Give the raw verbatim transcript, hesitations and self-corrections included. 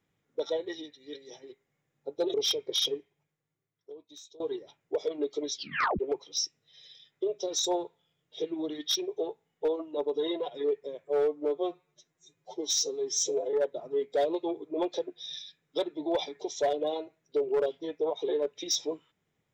dhaqaalihiidu yar yahay haddana doorasho gashay oo dastuuri ah waxaynu democracy intaasoo xil wareejin oo oo nabadayna oo nabad ku salaysan ayaa dhacday gaaladu nimankan qarbigu waxay ku faanaan dimuqraadiyadda wax la yiraahdo peaceful